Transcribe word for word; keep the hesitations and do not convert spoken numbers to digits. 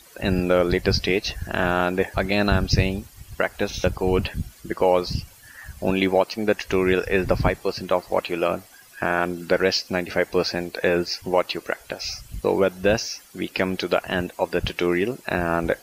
in the later stage. And again, I'm saying practice the code, because only watching the tutorial is the five percent of what you learn, and the rest ninety-five percent is what you practice. So with this, we come to the end of the tutorial, and